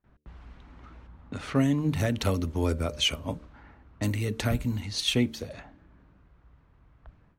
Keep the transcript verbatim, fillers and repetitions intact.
The friend had told the boy about the shop, and he had taken his sheep there.